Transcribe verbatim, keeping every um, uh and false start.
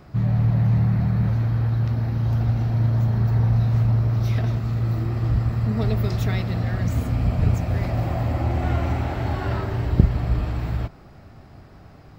Yeah. One of them tried to nurse. That's great.